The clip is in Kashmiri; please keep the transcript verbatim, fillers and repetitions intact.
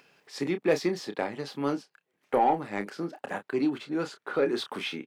स्लीपलेस इन स्टाइलस मज टॉम हैंक्स اداکٲری وٕچھنۍ ٲس خٲلص خوشی